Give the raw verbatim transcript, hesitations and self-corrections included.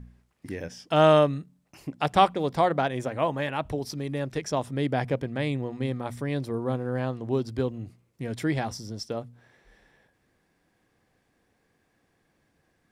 Yes. Um, I talked to Latard about it. He's like, oh, man, I pulled so many damn ticks off of me back up in Maine when me and my friends were running around in the woods building, you know, tree houses and stuff.